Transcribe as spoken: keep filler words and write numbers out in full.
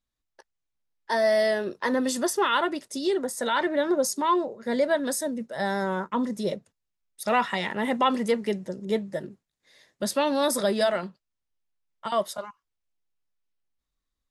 أم، انا مش بسمع عربي كتير، بس العربي اللي انا بسمعه غالبا مثلا بيبقى عمرو دياب. بصراحة يعني انا بحب عمرو دياب جدا جدا، بسمعه من وانا صغيرة. اه بصراحة.